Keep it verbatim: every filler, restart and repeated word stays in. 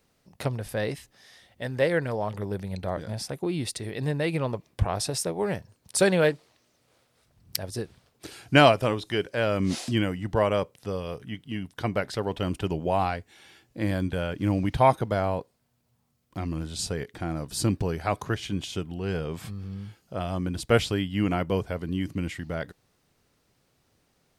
come to faith, and they are no longer living in darkness yeah. like we used to. And then they get on the process that we're in. So anyway, that was it. No, I thought it was good. Um, you know, you brought up the, you, you've come back several times to the why. And, uh, you know, when we talk about, I'm going to just say it kind of simply, how Christians should live, mm-hmm. um, and especially you and I both have a youth ministry background.